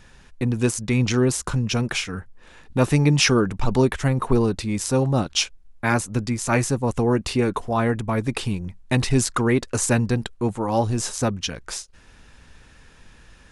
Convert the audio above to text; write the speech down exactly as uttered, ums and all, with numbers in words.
In this dangerous conjuncture, nothing ensured public tranquillity so much as the decisive authority acquired by the king and his great ascendant over all his subjects.